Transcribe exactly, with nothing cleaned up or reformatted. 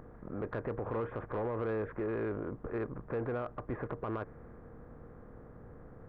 με κάτι αποχρώσεις ασπρόμαυρες και ε, φαίνεται ένα απίστευτο πανάκι.